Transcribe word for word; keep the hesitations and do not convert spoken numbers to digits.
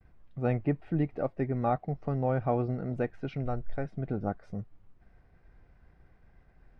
Sein Gipfel liegt auf der Gemarkung von Neuhausen im sächsischen Landkreis Mittelsachsen.